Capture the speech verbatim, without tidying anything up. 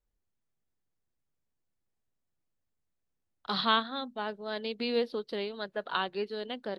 हाँ हाँ, बागवानी भी मैं सोच रही हूँ, मतलब आगे जो है ना घर